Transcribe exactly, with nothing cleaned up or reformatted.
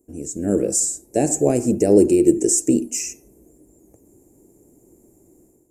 He's nervous. That's why he delegated the speech.